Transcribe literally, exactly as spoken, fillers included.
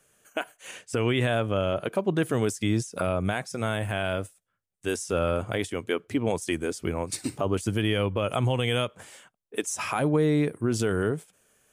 So we have uh, a couple different whiskeys. Uh, Max and I have this, uh, I guess you won't be able, people won't see this. We don't publish the video, but I'm holding it up. It's Highway Reserve.